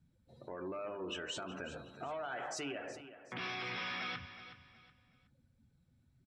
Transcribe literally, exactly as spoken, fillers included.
Or Lowe's or something. All right, see ya. See ya.